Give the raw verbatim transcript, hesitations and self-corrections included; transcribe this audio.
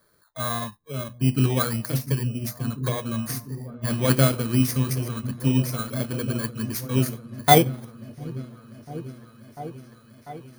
uh, uh, people who are interested in these kind of problems, and what are the resources or the tools are available at my disposal. I